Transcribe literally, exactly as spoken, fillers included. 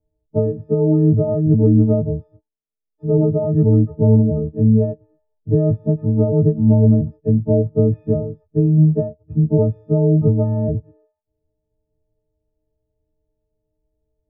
So invaluably rebels, so invaluably clone wars, and yet there are such relevant moments in both those shows, things that people are so glad